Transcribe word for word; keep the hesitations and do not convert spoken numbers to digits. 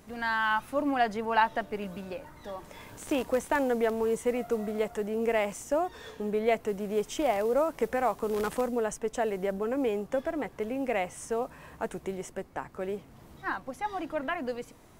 Una formula agevolata per il biglietto. Sì, quest'anno abbiamo inserito un biglietto d'ingresso, un biglietto di dieci euro, che però con una formula speciale di abbonamento permette l'ingresso a tutti gli spettacoli. Ah, possiamo ricordare dove si